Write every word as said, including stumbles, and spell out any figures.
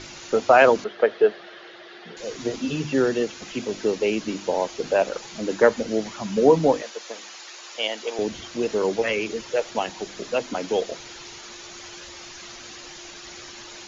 societal perspective, the easier it is for people to evade these laws, the better. And the government will become more and more impotent, and it will just wither away. That's my hope. That's my goal.